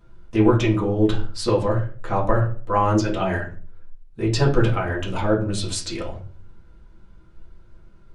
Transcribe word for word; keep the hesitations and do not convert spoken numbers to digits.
They worked in gold, silver, copper, bronze, and iron. They tempered iron to the hardness of steel.